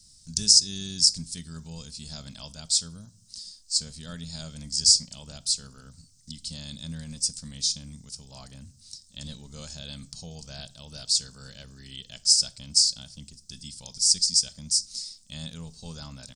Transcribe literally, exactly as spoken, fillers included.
This is configurable if you have an L D A P server. So if you already have an existing L D A P server, you can enter in its information with a login, and it will go ahead and pull that L D A P server every X seconds. I think it's, the default is sixty seconds, and it will pull down that